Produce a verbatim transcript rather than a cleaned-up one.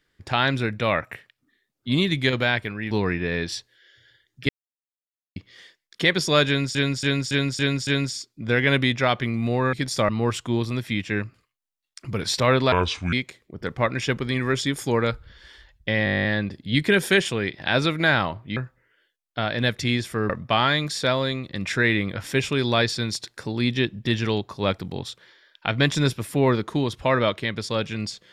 Times are dark. You need to go back and read Glory Days. Get Campus Legends, they're going to be dropping more Kids Start, more schools in the future. But it started last week with their partnership with the University of Florida. And you can officially, as of now, your uh, N F Ts for buying, selling, and trading officially licensed collegiate digital collectibles. I've mentioned this before. The coolest part about Campus Legends